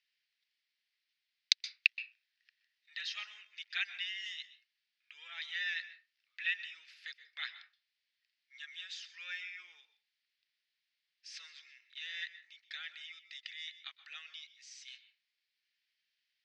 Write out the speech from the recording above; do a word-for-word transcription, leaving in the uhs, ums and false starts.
Nde suanu nikani doa ye bleni yo fekpa nyamie sulo yo sanzun ye nikani yo degre ablauni sien.